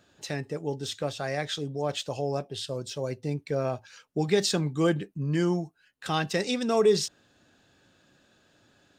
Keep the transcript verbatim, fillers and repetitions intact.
content that we'll discuss. I actually watched the whole episode, so I think uh, we'll get some good new content, even though it is